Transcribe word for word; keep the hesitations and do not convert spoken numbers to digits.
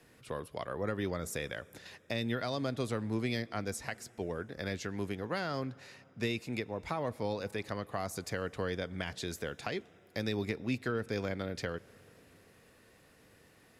absorbs water, whatever you want to say there. And your elementals are moving on this hex board, and as you're moving around, they can get more powerful if they come across a territory that matches their type, and they will get weaker if they land on a territory